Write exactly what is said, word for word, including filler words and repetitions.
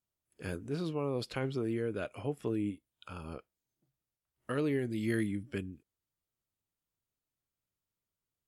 And this is one of those times of the year that hopefully uh, earlier in the year you've been